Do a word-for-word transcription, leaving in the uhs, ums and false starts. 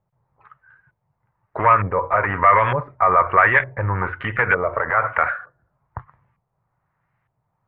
Cuando arribábamos a la playa en un esquife de la fragata.